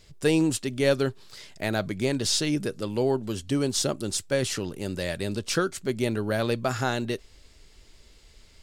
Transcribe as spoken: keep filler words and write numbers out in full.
themes together, and I began to see that the Lord was doing something special in that, and the church began to rally behind it.